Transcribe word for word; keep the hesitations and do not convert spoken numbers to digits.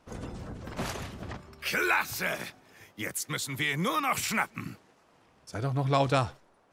Klasse! Jetzt müssen wir ihn nur noch schnappen. Sei doch noch lauter.